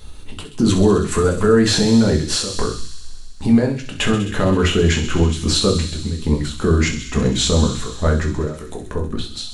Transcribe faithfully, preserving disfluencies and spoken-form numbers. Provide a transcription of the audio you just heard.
He kept his word, for that very same night at supper, he managed to turn the conversation towards the subject of making excursions during summer for hydrographical purposes.